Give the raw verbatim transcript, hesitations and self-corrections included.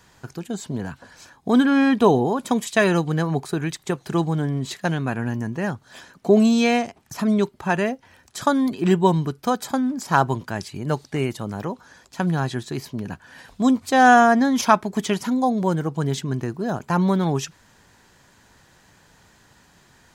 또 좋습니다. 오늘도 청취자 여러분의 목소리를 직접 들어보는 시간을 마련했는데요. 공이 삼육팔 천일 번부터 천사 번까지 넉대의 전화로 참여하실 수 있습니다. 문자는 샤프 구칠삼공 번으로 보내시면 되고요. 단문은 오십